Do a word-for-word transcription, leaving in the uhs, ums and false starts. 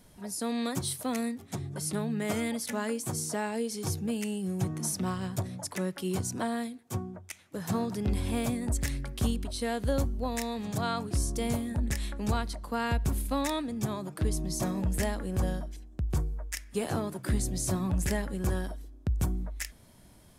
Having so much fun. The snowman is twice the size as me, with a smile as quirky as mine. We're holding hands to keep each other warm while we stand and watch a choir performing all the Christmas songs that we love. Yeah, all the Christmas songs that we love.